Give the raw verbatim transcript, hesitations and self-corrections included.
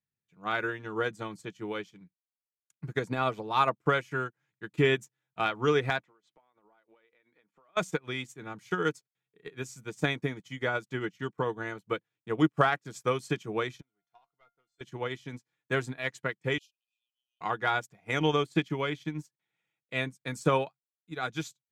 right, or in your red zone situation, because now there's a lot of pressure. Your kids uh, really have to respond the right way. And, and for us, at least, and I'm sure it's this is the same thing that you guys do at your programs, but you know, we practice those situations. We talk about those situations. There's an expectation for our guys to handle those situations. And and so, you know, I just